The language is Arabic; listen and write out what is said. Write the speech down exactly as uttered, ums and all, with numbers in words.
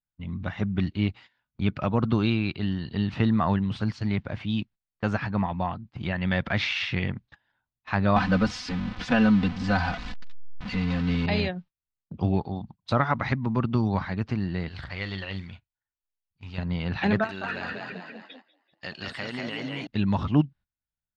يعني بحب الايه، يبقى برضو ايه ال- الفيلم او المسلسل يبقى فيه كذا حاجة مع بعض، يعني ما يبقاش حاجة واحدة بس فعلا بتزهق يعني. ايوه. و- وبصراحة بحب برضو حاجات ال- الخيال العلمي، يعني انا الحاجات بعشق ال- الخيال العلمي المخلوط